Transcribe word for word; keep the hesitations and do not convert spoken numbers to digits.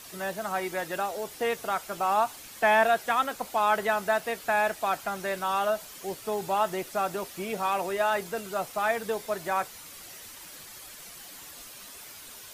National highway ਜਿਹੜਾ ਉੱਥੇ truck ਦਾ tyre अचानक पाड़ जाता है तो टायर पाटन के नाल उस तो बाद देख सकते हो की हाल होया। इधर साइड के उपर जा